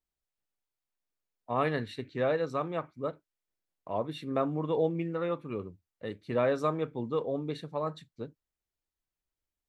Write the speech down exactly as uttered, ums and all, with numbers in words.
Aynen işte kiraya da zam yaptılar. Abi şimdi ben burada on bin liraya oturuyordum. E, kiraya zam yapıldı. on beşe falan çıktı.